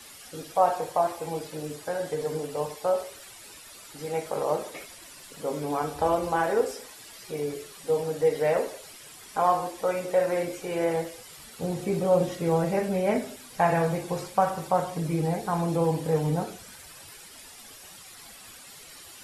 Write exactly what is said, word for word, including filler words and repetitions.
Sunt foarte, foarte mulțumită de domnul doctor, ginecolog, domnul Anton Marius și domnul Dejeu. Am avut o intervenție, un fibroz și o hernie, care au decurs foarte, foarte bine, amândouă împreună.